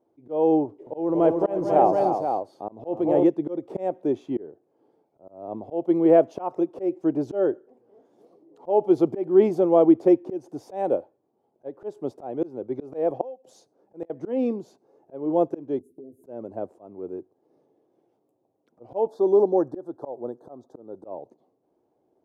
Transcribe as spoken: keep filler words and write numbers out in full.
go over to my over friend's, to my house. friend's house. I'm hoping I get to go to camp this year. Uh, I'm hoping we have chocolate cake for dessert. Hope is a big reason why we take kids to Santa at Christmas time, isn't it? Because they have hopes and they have dreams, and we want them to experience them and have fun with it. But hope's a little more difficult when it comes to an adult.